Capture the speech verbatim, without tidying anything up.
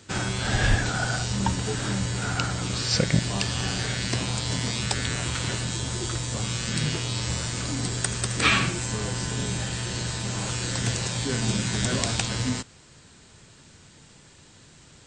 Second.